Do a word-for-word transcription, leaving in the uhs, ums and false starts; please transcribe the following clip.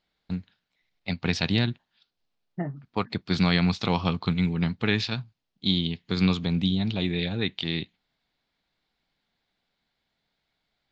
empresarial, porque pues no habíamos trabajado con ninguna empresa y pues nos vendían la idea de que